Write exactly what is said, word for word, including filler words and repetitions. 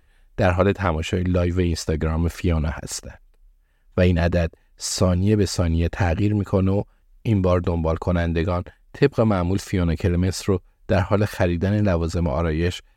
در حال تماشای لایو اینستاگرام فیونا هستند و این عدد ثانیه به ثانیه تغییر میکنه و این بار دنبال کنندگان طبق معمول فیونا کلمنس رو در حال خریدن لوازم آرایش